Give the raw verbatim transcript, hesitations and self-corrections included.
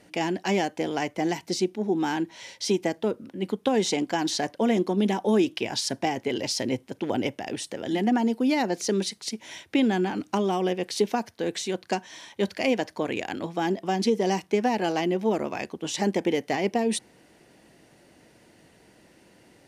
ajatella, että hän lähtisi puhumaan siitä to, niin kuin toisen kanssa, että olenko minä oikeassa päätellessäni, että tuo on epäystävällinen. Nämä niin kuin jäävät semmoisiksi pinnan alla oleviksi faktoiksi, jotka, jotka eivät korjaannu, vaan, vaan siitä lähtee vääränlainen vuorovaikutus. Häntä pidetään epäystävällisenä.